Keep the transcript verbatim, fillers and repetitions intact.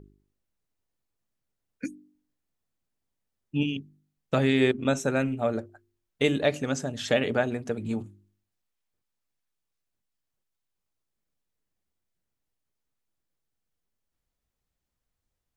مم. طيب مثلا هقول لك، ايه الاكل مثلا الشرقي بقى اللي انت بتجيبه؟